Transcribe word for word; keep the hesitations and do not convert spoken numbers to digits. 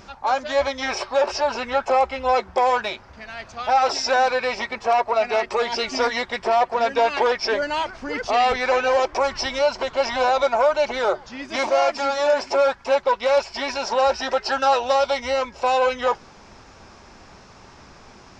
I'm giving you scriptures and you're talking like Barney. Can I talk How to sad you? it is you can talk when can I'm done preaching, sir. You can talk when you're I'm done not, preaching. You're not preaching. Oh, you don't know what preaching is because you haven't heard it here. Jesus You've had your you. ears tickled. Yes, Jesus loves you, but you're not loving him, following your